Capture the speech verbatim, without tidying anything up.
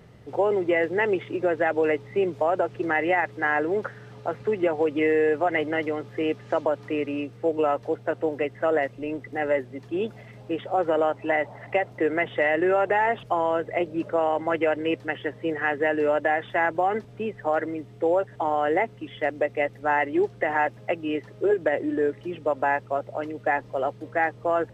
Ugye ez nem is igazából egy színpad, aki már járt nálunk, az tudja, hogy van egy nagyon szép szabadtéri foglalkoztatónk, egy Szaletlink, nevezzük így, és az alatt lesz kettő mese előadás, az egyik a Magyar Népmese Színház előadásában. tíz harminctól a legkisebbeket várjuk, tehát egész ölbeülő kisbabákat, anyukákkal, apukákkal,